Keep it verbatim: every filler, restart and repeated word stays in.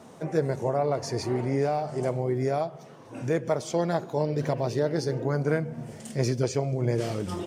Mejorar la accesibilidad y la movilidad de personas con discapacidad que se encuentren en situación vulnerable.